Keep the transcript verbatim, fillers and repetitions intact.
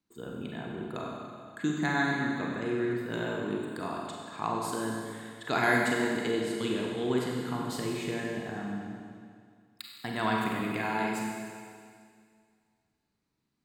So, you know, we've got Kukan, we've got Bayreuther, we've got Carlson. Scott Harrington is, you know, always in the conversation. Um, I know I'm forgetting guys.